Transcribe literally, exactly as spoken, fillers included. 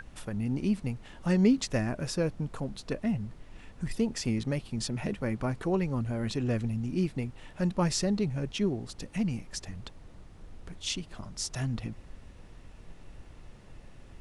Often in the evening I meet there a certain Comte de N, who thinks he is making some headway by calling on her at eleven in the evening, and by sending her jewels to any extent. But she can't stand him.